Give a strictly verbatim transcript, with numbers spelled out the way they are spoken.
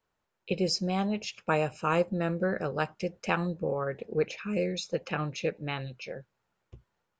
It is managed by a five-member elected town board which hires the township manager.